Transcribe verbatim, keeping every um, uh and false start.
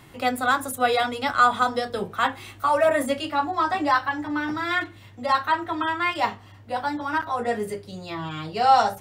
cancelan sesuai yang diingat. Alhamdulillah tuh kan, kalau udah rezeki kamu matanya nggak akan kemana, nggak akan kemana ya, nggak akan kemana kalau udah rezekinya. Yo,